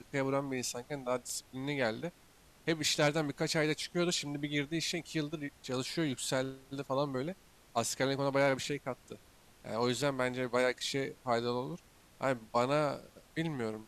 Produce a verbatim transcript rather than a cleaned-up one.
arkaya vuran bir insanken daha disiplinli geldi. Hep işlerden birkaç ayda çıkıyordu. Şimdi bir girdi işe iki yıldır çalışıyor, yükseldi falan böyle. Askerlik ona bayağı bir şey kattı. Yani o yüzden bence bayağı kişiye faydalı olur. Hani bana bilmiyorum.